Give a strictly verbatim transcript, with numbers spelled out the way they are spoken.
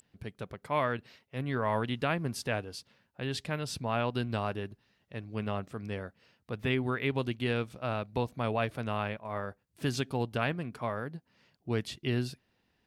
picked up a card, and you're already diamond status. I just kind of smiled and nodded and went on from there. But they were able to give uh, both my wife and I our physical diamond card, which is